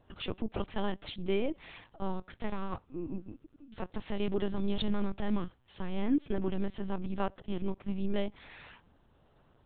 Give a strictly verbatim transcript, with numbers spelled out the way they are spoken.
workshopu pro celé třídy, která ta, ta série bude zaměřena na téma science. Nebudeme se zabývat jednotlivými